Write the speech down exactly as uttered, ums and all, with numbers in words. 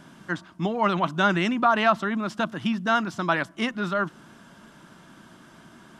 more than what's done to anybody else or even the stuff that he's done to somebody else. It deserves